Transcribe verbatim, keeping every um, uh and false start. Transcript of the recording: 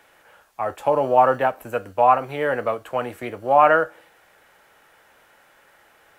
Our total water depth is at the bottom here and about twenty feet of water.